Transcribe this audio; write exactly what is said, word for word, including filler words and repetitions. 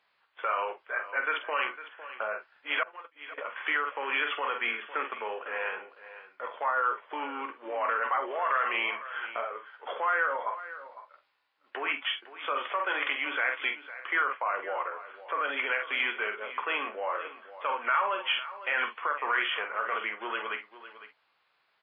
So at, at this point, uh, you don't want to be uh, fearful. You just want to be sensible and acquire food, water, and by water I mean uh, acquire uh, bleach, so something that you can use to actually purify water, something that you can actually use to uh, clean water. So knowledge and preparation are going to be really, really, really, really